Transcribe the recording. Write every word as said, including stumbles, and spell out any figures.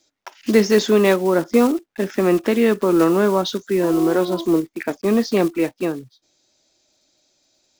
Desde su inauguración, el cementerio de Pueblo Nuevo ha sufrido numerosas modificaciones y ampliaciones.